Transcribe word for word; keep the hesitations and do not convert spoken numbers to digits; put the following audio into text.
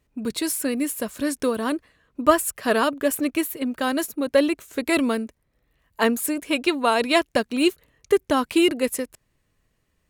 بہٕ چھس سٲنس سفرس دوران بس خراب گژھنہٕ کس امکانس متعلق فکر مند، امہ سۭتۍ ہیٚکہ واریاہ تکلیف تہٕ تاخیر گژھتھ۔